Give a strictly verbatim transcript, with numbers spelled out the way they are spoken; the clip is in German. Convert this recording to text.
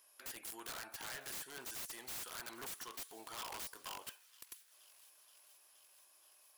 Weltkrieg wurde ein Teil des Höhlensystems zu einem Luftschutzbunker ausgebaut.